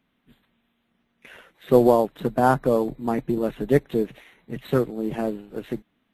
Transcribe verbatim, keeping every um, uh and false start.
So while tobacco might be less addictive, it certainly has a